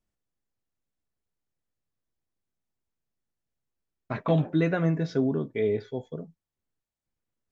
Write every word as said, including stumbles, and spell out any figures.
¿Estás completamente seguro que es fósforo?